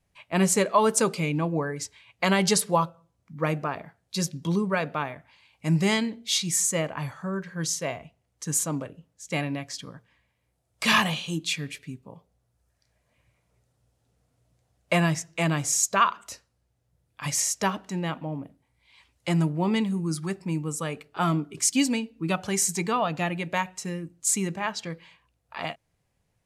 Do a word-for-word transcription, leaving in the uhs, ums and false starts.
And I said, oh, it's okay, no worries. And I just walked right by her, just blew right by her. And then she said, I heard her say to somebody standing next to her, God, I hate church people. And I, and I stopped. I stopped in that moment. And the woman who was with me was like, um, excuse me, we got places to go. I got to get back to see the pastor. I,